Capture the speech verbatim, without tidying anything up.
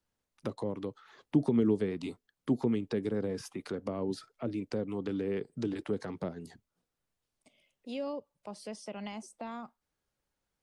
d'accordo? Tu come lo vedi? Tu come integreresti Clubhouse all'interno delle, delle tue campagne? Io posso essere onesta,